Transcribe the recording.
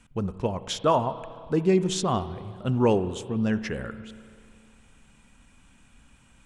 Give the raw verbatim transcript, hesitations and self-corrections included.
When the clock stopped, they gave a sigh and rose from their chairs.